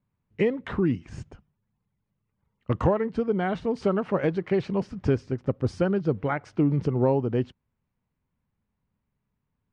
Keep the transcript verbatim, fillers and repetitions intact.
increased. According to the National Center for Educational Statistics, the percentage of black students enrolled at H